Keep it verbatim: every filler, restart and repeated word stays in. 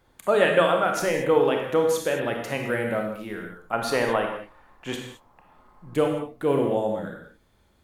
Oh yeah, no, I'm not saying go like don't spend like ten grand on gear. I'm saying like just don't go to Walmart.